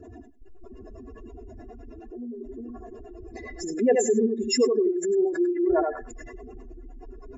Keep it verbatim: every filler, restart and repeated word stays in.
Сбер, салют, ты чё, твой безумный дурак?